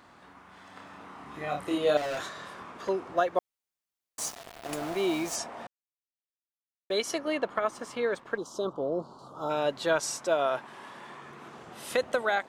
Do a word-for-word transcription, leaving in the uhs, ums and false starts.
You got the uh, light bars, and then these. Basically, the process here is pretty simple. Uh, just uh, fit the rack